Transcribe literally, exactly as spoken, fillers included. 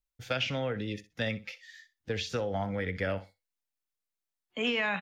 professional, or do you think there's still a long way to go? Yeah,